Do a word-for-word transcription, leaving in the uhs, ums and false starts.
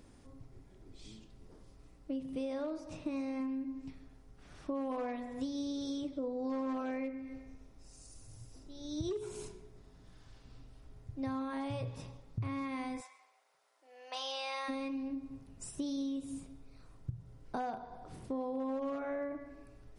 revealed him, for the Lord sees not as man sees, uh, for